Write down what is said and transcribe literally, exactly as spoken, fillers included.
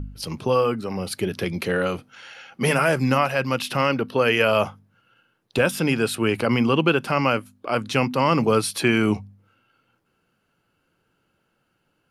some plugs. I'm going to get it taken care of. Man, I have not had much time to play uh, Destiny this week. I mean, a little bit of time I've I've jumped on was to